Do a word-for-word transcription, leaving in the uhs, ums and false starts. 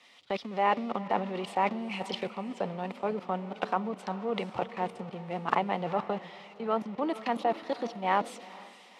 sprechen werden. Und damit würde ich sagen, herzlich willkommen zu einer neuen Folge von Rambo Zambo, dem Podcast, in dem wir mal einmal in der Woche über unseren Bundeskanzler Friedrich Merz